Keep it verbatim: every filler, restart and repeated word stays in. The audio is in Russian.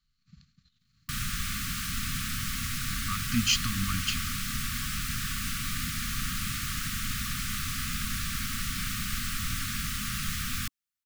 А ты что, мальчик?